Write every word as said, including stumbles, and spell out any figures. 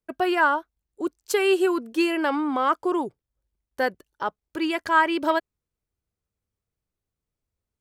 कृपया उच्चैः उद्गीर्णं मा कुरु। तत् अप्रियकारि भवति।